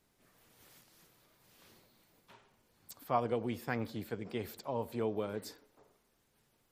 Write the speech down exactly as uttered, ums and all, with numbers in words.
Father God, we thank you for the gift of your word.